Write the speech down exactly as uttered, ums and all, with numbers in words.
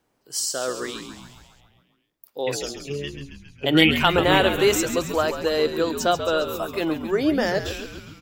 Surrey. Awesome. And then coming out of this, it looked like they built up a fucking rematch